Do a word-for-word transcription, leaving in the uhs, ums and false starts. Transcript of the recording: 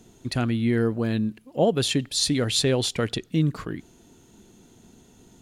time of year when all of us should see our sales start to increase.